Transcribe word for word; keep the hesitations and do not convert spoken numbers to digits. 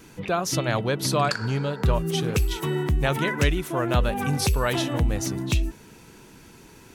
us on our website, pneuma dot church. Now get ready for another inspirational message.